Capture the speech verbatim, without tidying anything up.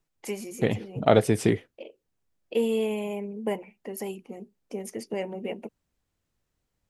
Sí, sí, sí, sí, Ok, sí. ahora sí, sí. Eh, eh, bueno, entonces ahí ti- tienes que escoger muy bien.